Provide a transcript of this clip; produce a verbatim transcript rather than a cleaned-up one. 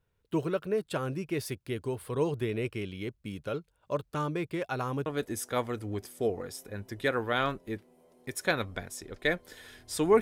तुगलक ने चांदी के सिक्के को फ़रोग़ देने के लिए पीतल और तांबे के अलामती of it is covered with forest and to get around it it's kind of messy, okay? So we're